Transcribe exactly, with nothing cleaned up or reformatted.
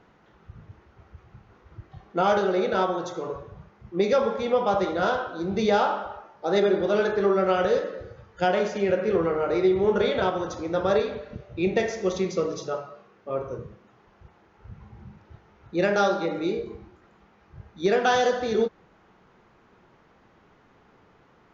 நாடுகளையும் ஞாபகம் வச்சுக்கணும். மிக முக்கியமா பாத்தீங்கன்னா இந்தியா அதே மாதிரி முதலிடத்தில் உள்ள நாடு, கடைசி இடத்தில் உள்ள நாடு, இதை மூன்றையும் ஞாபகம் வச்சுக்கோங்க. இந்த மாதிரி இன்டெக்ஸ் கொஸ்டின்ஸ் வந்துச்சுன்னா. அடுத்தது இரண்டாவது கேள்வி, இரண்டாயிரத்தி இருபத்தி